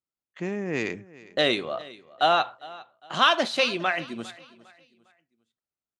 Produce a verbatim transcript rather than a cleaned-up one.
أوكي. أيوه. آآ هذا الشيء ما عندي مشكلة.